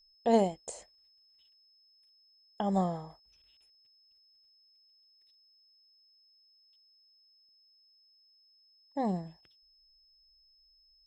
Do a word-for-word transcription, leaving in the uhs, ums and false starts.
Evet. Ana. Hmm.